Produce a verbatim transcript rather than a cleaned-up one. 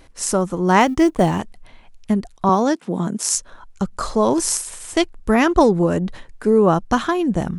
So the lad did that, and all at once a close, thick bramblewood grew up behind them.